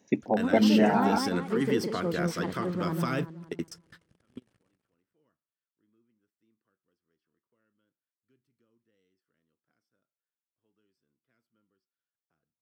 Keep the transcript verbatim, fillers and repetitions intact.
สิบหก and กัน I ยา shared this in a previous podcast. I talked about five dates.